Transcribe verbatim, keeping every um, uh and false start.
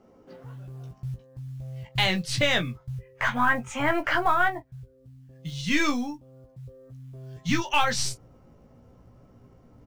And Tim. Come on, Tim, come on. You, you are... St-